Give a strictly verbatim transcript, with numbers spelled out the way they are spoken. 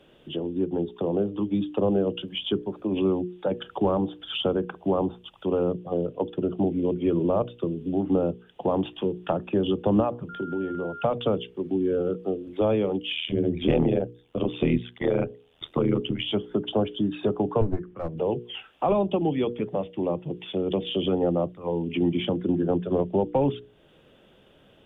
wziął z jednej strony, z drugiej strony oczywiście powtórzył tak kłamstw, szereg kłamstw, które, o których mówił od wielu lat. To główne kłamstwo takie, że to NATO próbuje go otaczać, próbuje zająć ziemie rosyjskie. Stoi oczywiście w sprzeczności z jakąkolwiek prawdą, ale on to mówi od piętnastu lat, od rozszerzenia NATO w dziewięćdziesiątym dziewiątym roku o Polskę.